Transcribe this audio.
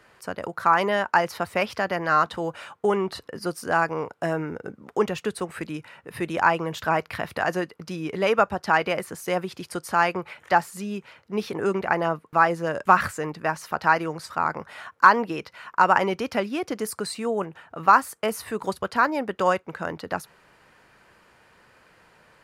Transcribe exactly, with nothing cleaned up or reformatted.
zwar der Ukraine als Verfechter der NATO und sozusagen ähm, Unterstützung für die, für die eigenen Streitkräfte. Also die Labour-Partei, der ist es sehr wichtig zu zeigen, dass sie nicht in irgendeiner Weise wach sind, was Verteidigungsfragen angeht. Aber eine detaillierte Diskussion, was es für Großbritannien bedeuten könnte, dass